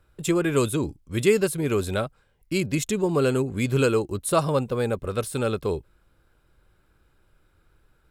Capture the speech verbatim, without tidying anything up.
చివరి రోజు విజయదశమి రోజున ఈ దిష్టిబొమ్మలను వీధులలో ఉత్సాహవంతమైన ప్రదర్శనలతో